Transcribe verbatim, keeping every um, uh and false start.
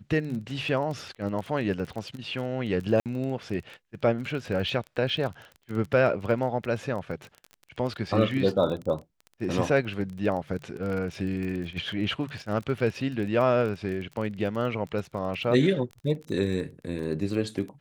telle différence qu'un enfant, il y a de la transmission, il y a de l'amour, c'est c'est pas la même chose, c'est la chair de ta chair. Tu veux pas vraiment remplacer en fait. Je pense que Ah c'est non, je suis juste, d'accord avec toi. c'est Non, c'est non. ça que je veux te dire en fait. Euh, c'est, je, et je trouve que c'est un peu facile de dire, ah, c'est, j'ai pas envie de gamin, je remplace par un chat. D'ailleurs, en fait, euh, euh, désolé, je te coupe.